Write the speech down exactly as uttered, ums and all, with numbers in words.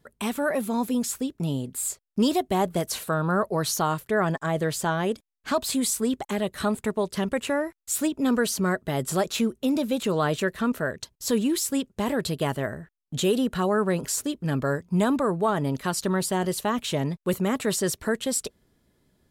for ever-evolving sleep needs. Need a bed that's firmer or softer on either side? Helps you sleep at a comfortable temperature? Sleep Number Smart Beds let you individualize your comfort, so you sleep better together. J D Power ranks Sleep Number number one in customer satisfaction with mattresses purchased